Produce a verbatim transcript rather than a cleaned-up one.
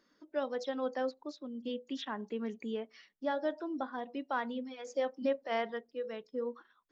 प्रवचन होता है उसको सुन के इतनी शांति मिलती है। या अगर तुम बाहर भी पानी में ऐसे अपने पैर रख के बैठे हो,